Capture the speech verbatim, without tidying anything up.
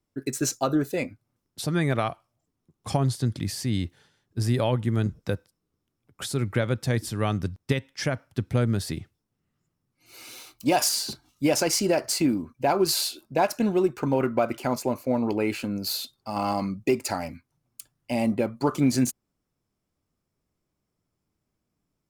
It's this other thing. Something that I constantly see is the argument that sort of gravitates around the debt trap diplomacy. Yes. Yes, I see that too. That was, that's been really promoted by the Council on Foreign Relations um, big time. And uh, Brookings